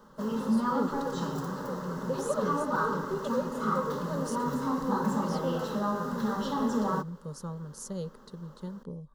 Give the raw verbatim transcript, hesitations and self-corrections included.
He's now approaching. This For Solomon's sake, to be gentle.